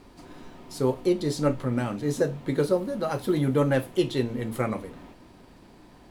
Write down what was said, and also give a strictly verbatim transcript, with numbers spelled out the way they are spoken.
So it is not pronounced. Is that because of that? No, actually, you don't have it in, in front of it.